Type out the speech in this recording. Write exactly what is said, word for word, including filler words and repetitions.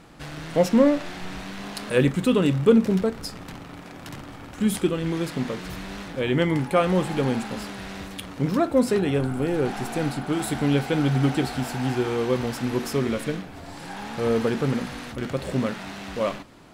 Franchement, elle est plutôt dans les bonnes compacts, plus que dans les mauvaises compacts. Elle est même carrément au-dessus de la moyenne, je pense. Donc je vous la conseille, les gars, vous devrez euh, tester un petit peu. Ceux qui ont eu la flemme le débloquer parce qu'ils se disent euh, ouais, bon, c'est une Vauxhall, la flemme. Euh, bah, elle est pas mal, elle est pas trop mal. Voilà.